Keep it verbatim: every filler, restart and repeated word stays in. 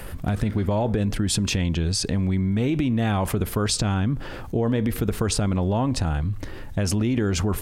I think we've all been through some changes, and we maybe now for the first time, or maybe for the first time in a long time, as leaders, we're